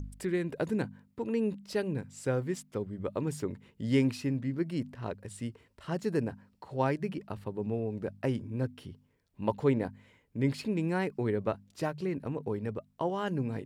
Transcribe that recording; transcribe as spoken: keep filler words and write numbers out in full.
Restaurant ꯑꯗꯨꯅ ꯄꯨꯛꯅꯤꯡ ꯆꯪꯅ ꯁꯔꯚꯤꯁ ꯇꯧꯕꯤꯕ ꯑꯃꯁꯨꯡ ꯌꯦꯡꯁꯤꯟꯕꯤꯕꯒꯤ ꯊꯥꯛ ꯑꯁꯤ ꯊꯥꯖꯗꯅ ꯈ꯭ꯋꯥꯏꯗꯒꯤ ꯑꯐꯕ ꯃꯑꯣꯡꯗ ꯑꯩ ꯉꯛꯈꯤ ꯫ ꯃꯈꯣꯏꯅ ꯅꯤꯡꯁꯤꯡꯅꯤꯡꯉꯥꯏ ꯑꯣꯏꯔꯕ ꯆꯥꯛꯂꯦꯟ ꯑꯃ ꯑꯣꯏꯅꯕ ꯑꯋꯥ-ꯅꯨꯡꯉꯥꯏ